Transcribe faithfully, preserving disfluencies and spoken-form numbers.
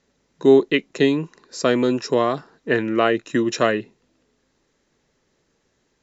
Goh Eck Kheng Simon Chua and Lai Kew Chai